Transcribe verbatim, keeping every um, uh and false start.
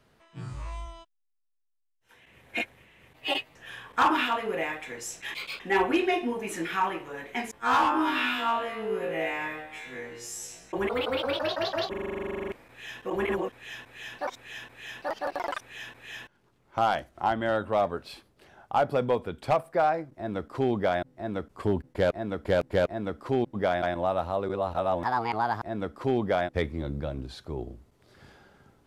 I'm a Hollywood actress. Now, we make movies in Hollywood, and I'm a Hollywood actress. But when, when, when, when, when, but when it, Hi, I'm Eric Roberts. I play both the tough guy and the cool guy, and the cool cat, and the cat, cat, and the cool guy, and a lot of Hollywood, and the cool guy taking a gun to school.